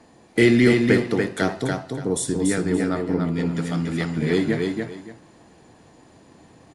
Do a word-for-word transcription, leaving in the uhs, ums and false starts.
Helio Peto Cato procedía de una prominente familia plebeya